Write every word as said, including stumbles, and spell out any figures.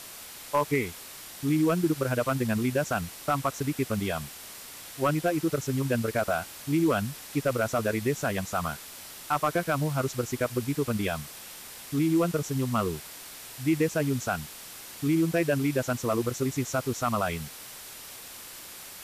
Oke. Li Yuan duduk berhadapan dengan Li Dasan, tampak sedikit pendiam. Wanita itu tersenyum dan berkata, Li Yuan, kita berasal dari desa yang sama. Apakah kamu harus bersikap begitu pendiam? Li Yuan tersenyum malu. Di desa Yunsan, Li Yuntai dan Li Dasan selalu berselisih satu sama lain.